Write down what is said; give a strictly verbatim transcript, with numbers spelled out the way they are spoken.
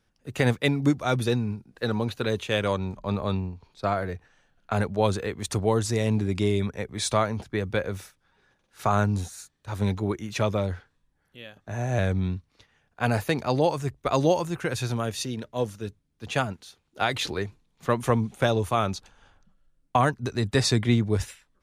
it kind of in. We, I was in, in amongst the red shed on, on, on Saturday, and it was it was towards the end of the game. It was starting to be a bit of fans having a go at each other. Yeah. Um, and I think a lot of the a lot of the criticism I've seen of the, the chants actually from from fellow fans aren't that they disagree with